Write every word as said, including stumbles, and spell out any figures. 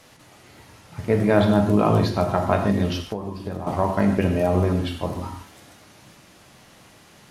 Aquest gas natural està atrapat en els porus de la roca impermeable on es forma.